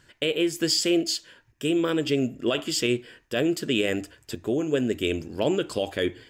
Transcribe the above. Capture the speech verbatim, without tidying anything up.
It is the Saints game managing, like you say, down to the end to go and win the game, run the clock out,